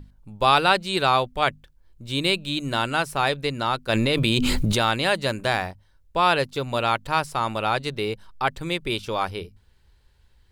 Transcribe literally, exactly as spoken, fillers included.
बालाजी राव भट, जि'नें गी नानासाहेब दे नांऽ कन्नै बी जानेआ जंदा ऐ, भारत च मराठा सामराज दे अठमें पेशवा हे।